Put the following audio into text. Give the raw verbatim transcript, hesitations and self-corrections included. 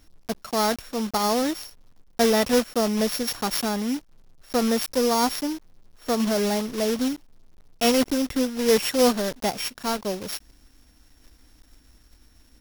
a card from Bowers, a letter from Missus Hassani, from Mister Lawson, from her landlady, anything to reassure her that Chicago was